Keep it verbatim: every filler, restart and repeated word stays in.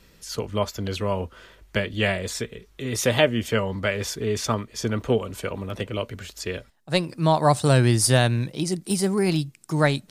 sort of lost in his role. But yeah, it's it's a heavy film, but it's it's some it's an important film, and I think a lot of people should see it. I think Mark Ruffalo is um he's a he's a really great